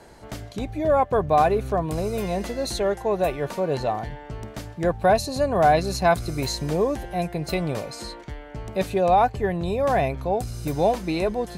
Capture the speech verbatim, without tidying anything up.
Keep your upper body from leaning into the circle that your foot is on. Your presses and rises have to be smooth and continuous. If you lock your knee or ankle, you won't be able to